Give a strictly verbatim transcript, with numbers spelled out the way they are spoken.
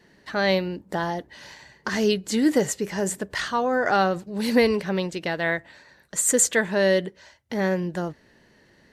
time that I do this because the power of women coming together, sisterhood, and the